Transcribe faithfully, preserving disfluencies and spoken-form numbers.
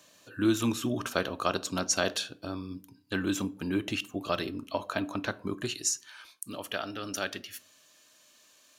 Lösung sucht, vielleicht auch gerade zu einer Zeit ähm, eine Lösung benötigt, wo gerade eben auch kein Kontakt möglich ist. Und auf der anderen Seite die